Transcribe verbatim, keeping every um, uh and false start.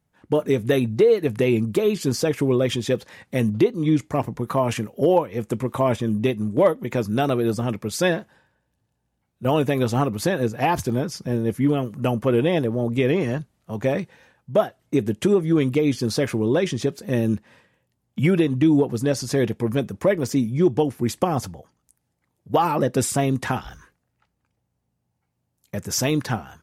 But if they did, if they engaged in sexual relationships and didn't use proper precaution, or if the precaution didn't work because none of it is one hundred percent, the only thing that's one hundred percent is abstinence. And if you don't, don't put it in, it won't get in. OK, but if the two of you engaged in sexual relationships and you didn't do what was necessary to prevent the pregnancy, you're both responsible while at the same time. At the same time.